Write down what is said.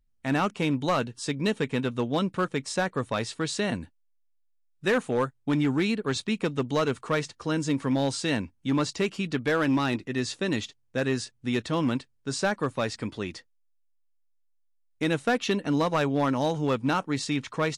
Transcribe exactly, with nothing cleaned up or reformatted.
and out came blood, significant of the one perfect sacrifice for sin. Therefore, when you read or speak of the blood of Christ cleansing from all sin, you must take heed to bear in mind it is finished, that is, the atonement, the sacrifice complete. In affection and love I warn all who have not received Christ